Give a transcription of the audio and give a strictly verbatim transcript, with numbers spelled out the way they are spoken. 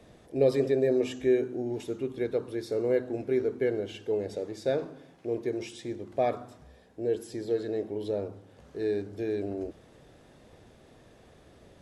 Nós entendemos que o Estatuto de Direito à Oposição não é cumprido apenas com essa adição, não temos sido parte nas decisões e na inclusão de